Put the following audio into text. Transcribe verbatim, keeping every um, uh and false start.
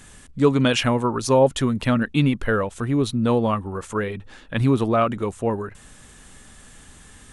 Gilgamesh, however, resolved to encounter any peril, for he was no longer afraid, and he was allowed to go forward.